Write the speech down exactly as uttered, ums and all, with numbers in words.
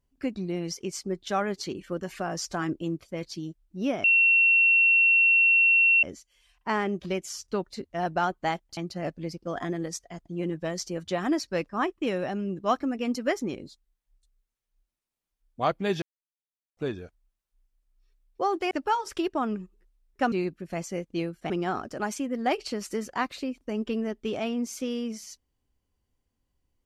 could lose its majority for the first time in thirty years. And let's talk to, about that. Enter a political analyst at the University of Johannesburg. Hi, Theo, and welcome again to BizNews. My pleasure. Pleasure. Well, the, the polls keep on coming to Professor Theo coming out, and I see the latest is actually thinking that the A N C's